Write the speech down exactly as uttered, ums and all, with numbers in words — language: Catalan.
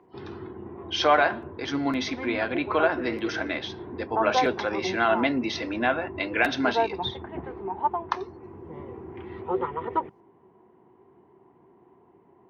Sora és un municipi agrícola del Lluçanès, de població tradicionalment disseminada en grans masies.